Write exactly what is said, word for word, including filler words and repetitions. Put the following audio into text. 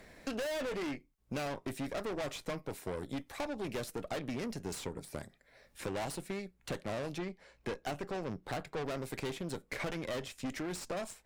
Humanity! Now, if you've ever watched Thunk before, you'd probably guess that I'd be into this sort of thing. Philosophy, technology, the ethical and practical ramifications of cutting-edge futurist stuff.